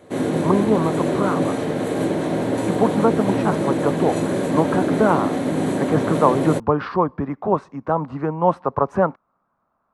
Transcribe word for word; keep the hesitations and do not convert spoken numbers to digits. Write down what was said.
Мы имеем на то право. И Бог и в этом участвовать готов. Но когда, как я сказал, идет большой перекос, и там девяносто процентов